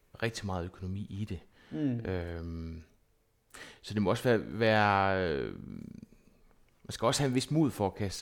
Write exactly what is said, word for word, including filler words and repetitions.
rigtig meget økonomi i det. Mm. Øhm, så det må også være, være... Man skal også have en vis mod for at kaste